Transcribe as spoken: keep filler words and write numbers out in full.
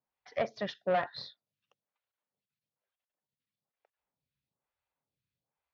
extraescolars